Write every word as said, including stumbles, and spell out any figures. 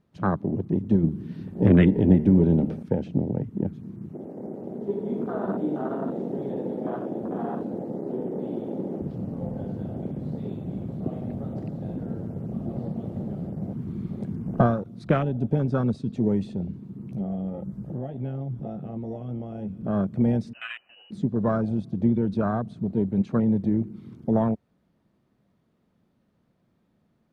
top of what they do, and they and they do it in a professional way. Yes. Can you comment on the history that you got in the past with the uh, Scott, it depends on the situation. Uh, right now, I, I'm allowing my uh, command supervisors to do their jobs, what they've been trained to do, along